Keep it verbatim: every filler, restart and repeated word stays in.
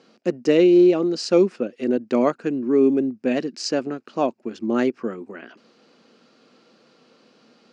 A day on the sofa in a darkened room in bed at seven o'clock was my program.